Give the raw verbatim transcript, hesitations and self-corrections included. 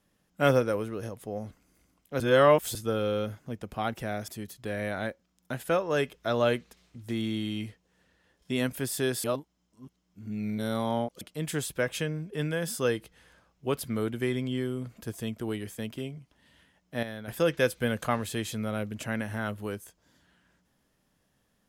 I thought that was really helpful. There also is the like the podcast too today. I, I felt like I liked the the emphasis. No, like introspection in this, like what's motivating you to think the way you're thinking. And I feel like that's been a conversation that I've been trying to have with